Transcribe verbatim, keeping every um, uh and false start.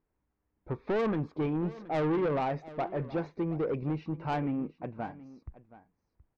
Performance gains are realized by adjusting the ignition timing advance.